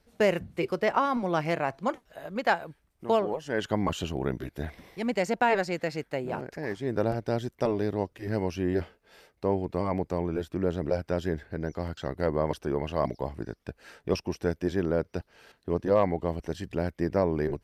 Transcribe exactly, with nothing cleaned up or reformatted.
Pertti, kun te aamulla herät, mon, mitä? No pol... puoli seiskammassa suurin piirtein. Ja miten se päivä siitä sitten jatkuu? No, ei, siitä lähdetään sitten talliin ruokkiin hevosia ja touhutaan aamutallille. Sitten yleensä lähdetään siinä ennen kahdeksaa käymään vasta juomassa aamukahvit. Että joskus tehtiin silleen, että juotiin aamukahvit ja sitten lähdettiin talliin. Mutta